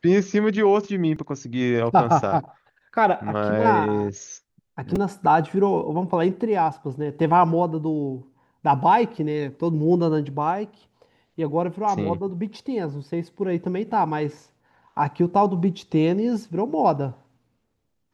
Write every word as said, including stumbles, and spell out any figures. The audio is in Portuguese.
Vinha em cima de outro de mim pra conseguir alcançar. Cara, aqui na, Mas. aqui na cidade virou, vamos falar entre aspas, né? Teve a moda do, da bike, né? Todo mundo andando de bike. E agora virou a Sim. moda do beach tennis. Não sei se por aí também tá, mas aqui o tal do beach tennis virou moda.